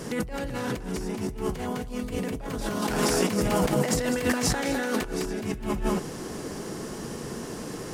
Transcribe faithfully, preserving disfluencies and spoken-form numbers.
The dollar, they won't give me the bounce. They say make a sign up.